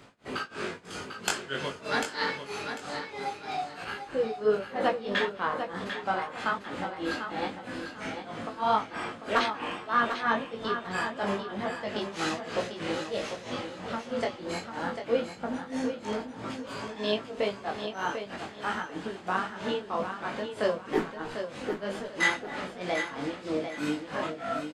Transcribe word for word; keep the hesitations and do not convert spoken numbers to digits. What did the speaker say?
คือถ้าจะกินนะคะจะกินกับข้าวหันตะกี้ข้าวหันตะกี้ก็ลาบลาบข้าวที่จะกินนะคะจะมีถ้าจะกินมาก็กินเนื้อเกล็ดข้าวที่จะกินนะคะจะอุ้ยอุ้ยนี้คือเป็นแบบนี้เป็นอาหารพื้นบ้านที่เขาจะเสิร์ฟนะคะเสิร์ฟคือจะเสิร์ฟมาในหลายๆเมนูแบบนี้ค่ะ